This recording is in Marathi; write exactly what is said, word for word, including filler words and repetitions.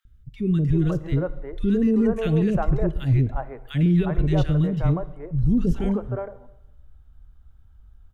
मधील रस्ते तुलनेने चांगल्या स्थितीत आहेत आणि या प्रदेशामध्ये भूघसरण